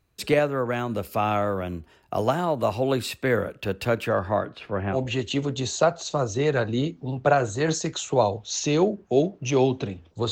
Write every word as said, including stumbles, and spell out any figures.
gather around the fire and allow the Holy Spirit to touch our hearts for Him. O objetivo de satisfazer ali um prazer sexual, seu ou de outrem. Você